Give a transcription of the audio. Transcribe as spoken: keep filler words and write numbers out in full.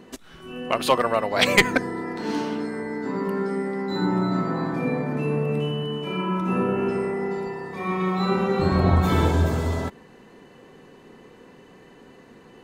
I'm still gonna run away.